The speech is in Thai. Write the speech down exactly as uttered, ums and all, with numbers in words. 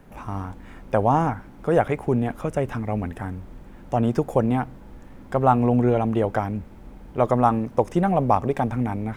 แต่ว่าก็อยากให้คุณเนี่ยเข้าใจทางเราเหมือนกันตอนนี้ทุกคนเนี่ยกำลังลงเรือลำเดียวกันเรากำลังตกที่นั่งลำบากด้วยกันทั้งนั้นนะ